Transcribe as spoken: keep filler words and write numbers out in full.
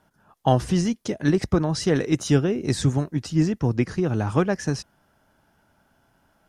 En physique, l'exponentielle étirée est souvent utilisée pour décrire la relaxation.